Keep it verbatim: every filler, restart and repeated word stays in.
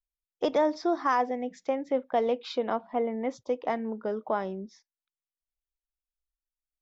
It also has an extensive collection of Hellenistic and Mughal coins.